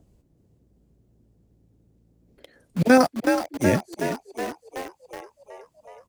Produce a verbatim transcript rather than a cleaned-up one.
Well, well, yeah, yeah.